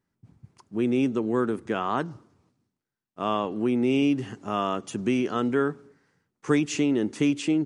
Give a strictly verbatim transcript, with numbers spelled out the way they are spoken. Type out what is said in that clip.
We need the Word of God. Uh, we need uh, to be under preaching and teaching